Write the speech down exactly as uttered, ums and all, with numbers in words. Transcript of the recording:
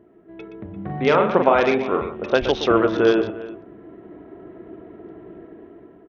Beyond providing for essential services